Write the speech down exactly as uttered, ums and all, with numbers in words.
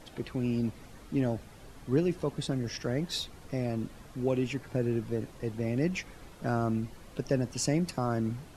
between, you know, really focus on your strengths and what is your competitive advantage, um, but then at the same time,